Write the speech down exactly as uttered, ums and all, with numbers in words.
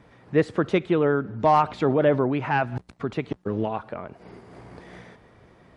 This particular box or whatever we have this particular lock on.